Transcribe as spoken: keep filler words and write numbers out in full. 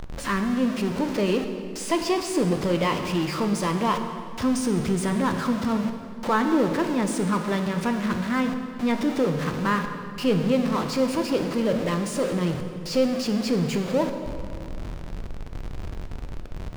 Án nghiên cứu quốc tế, sách chép sử một thời đại thì không gián đoạn, thông sử thì gián đoạn không thông. Quá nửa các nhà sử học là nhà văn hạng hai, nhà tư tưởng hạng ba. Hiển nhiên họ chưa phát hiện quy luật đáng sợ này trên chính trường Trung Quốc.